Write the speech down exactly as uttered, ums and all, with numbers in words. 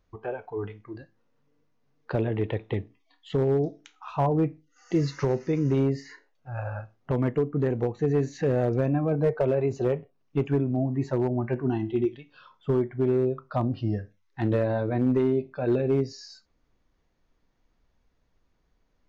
according to the color detected. So how it is dropping these uh, tomato to their boxes is uh, whenever the color is red, it will move the servo motor to ninety degree, so it will come here, and uh, when the color is